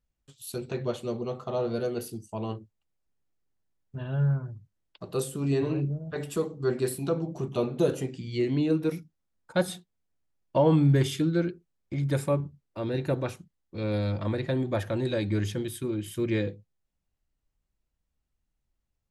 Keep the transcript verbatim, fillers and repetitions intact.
Sen tek başına buna karar veremezsin falan. Ha, Hatta vay Suriye'nin be. pek çok bölgesinde bu kutlandı da çünkü yirmi yıldır kaç? on beş yıldır ilk defa Amerika baş e, Amerikan bir başkanıyla görüşen bir Su- Suriye